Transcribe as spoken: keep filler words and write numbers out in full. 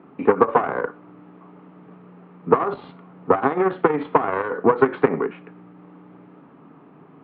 of the fire. Thus, the hangar space fire was extinguished.